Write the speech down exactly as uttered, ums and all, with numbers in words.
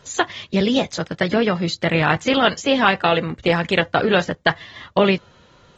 ja lietsoo tätä jojo-hysteriaa. Et silloin siihen aikaan oli, mun piti ihan kirjoittaa ylös, että oli